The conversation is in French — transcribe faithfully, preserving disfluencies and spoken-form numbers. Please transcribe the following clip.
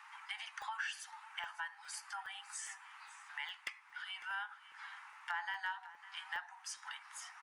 Les villes proches sont Hermanus Storings, Milk River, Valhalla et Naboo Springs.